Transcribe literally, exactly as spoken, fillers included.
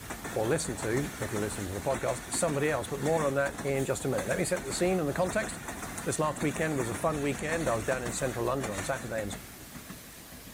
or listen to, if you listen to the podcast, somebody else. But more on that in just a minute. Let me set the scene and the context. This last weekend was a fun weekend. I was down in central London on Saturday and